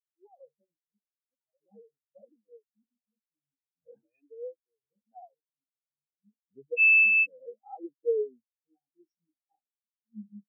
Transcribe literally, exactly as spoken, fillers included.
I would say